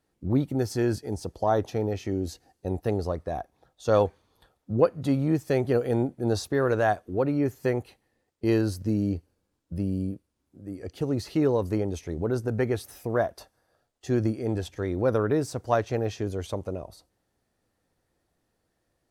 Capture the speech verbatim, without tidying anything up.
weaknesses in supply chain issues and things like that. So what do you think, you know, in, in the spirit of that, what do you think is the, the, the Achilles heel of the industry? What is the biggest threat to the industry, whether it is supply chain issues or something else?